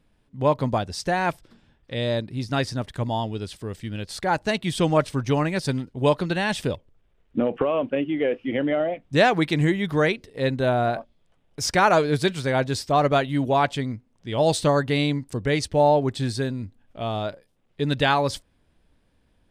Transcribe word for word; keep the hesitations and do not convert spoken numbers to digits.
welcomed by the staff, and he's nice enough to come on with us for a few minutes. Scott, thank you so much for joining us, and welcome to Nashville. No problem. Thank you, guys. Can you hear me all right? Yeah, we can hear you great. And, uh, Scott, it was interesting. I just thought about you watching the All-Star game for baseball, which is in uh, in the Dallas